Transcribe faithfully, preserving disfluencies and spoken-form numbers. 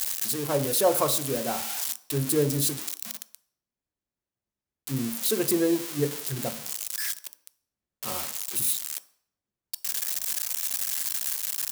这一块也是要靠视觉的，就这就是，嗯，是个竞争也真的，啊，